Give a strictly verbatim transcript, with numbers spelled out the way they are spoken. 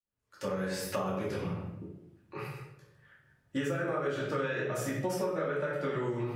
ktoré stále pretrvá. Je zaujímavé, že to je asi posledná veta, ktorú